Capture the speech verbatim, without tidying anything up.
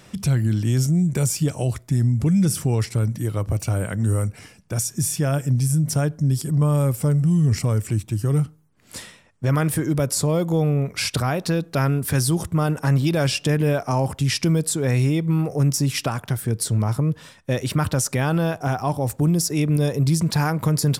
gelesen, dass Sie auch dem Bundesvorstand Ihrer Partei angehören. Das ist ja in diesen Zeiten nicht immer vergnügungssteuerpflichtig, oder? Wenn man für Überzeugung streitet, dann versucht man an jeder Stelle auch die Stimme zu erheben und sich stark dafür zu machen. Ich mache das gerne, auch auf Bundesebene. In diesen Tagen konzentriere